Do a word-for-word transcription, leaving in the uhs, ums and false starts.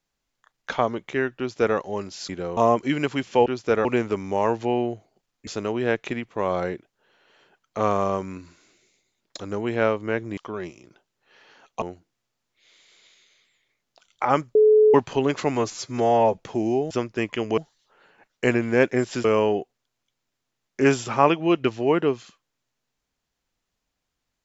comic characters that are on Cedo. Um, even if we focus that are in the Marvel, yes, I know we had Kitty Pryde. Um, I know we have Magneto Green. Um, I'm we're pulling from a small pool. So I'm thinking, well, and in that instance, well, is Hollywood devoid of